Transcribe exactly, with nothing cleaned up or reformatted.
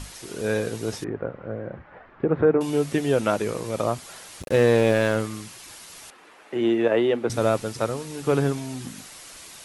eh, es decir, eh, quiero ser un multimillonario, ¿verdad? Eh, y de ahí empezar a pensar, "Mm, ¿cuál es el